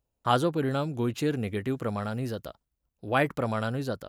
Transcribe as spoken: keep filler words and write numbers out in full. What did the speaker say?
हाचो परिणाम गोंयचेर नॅगेटिव्ह प्रमाणांनीय जाता, वायट प्रमाणानूय जाता.